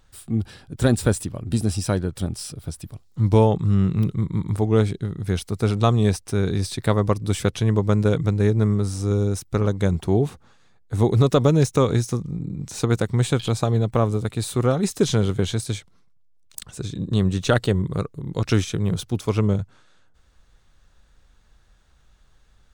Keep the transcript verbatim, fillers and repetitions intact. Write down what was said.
Trends Festival, Business Insider Trends Festival. Bo mm, w ogóle, wiesz, to też dla mnie jest, jest ciekawe bardzo doświadczenie, bo będę, będę jednym z, z prelegentów. Notabene jest to, jest to, sobie tak myślę, czasami naprawdę takie surrealistyczne, że wiesz, jesteś, jesteś nie wiem, dzieciakiem, oczywiście, nie wiem, współtworzymy